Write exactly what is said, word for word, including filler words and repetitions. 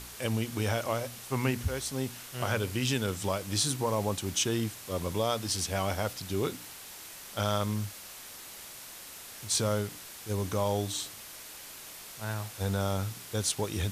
and we, we had, I, for me personally, mm. I had a vision of like, this is what I want to achieve, blah, blah, blah. This is how I have to do it. Um, so there were goals. Wow. And uh, that's what you had